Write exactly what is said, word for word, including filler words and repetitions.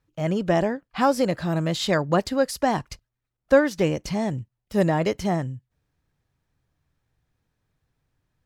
Any better? Housing economists share what to expect. Thursday at ten. Tonight at ten.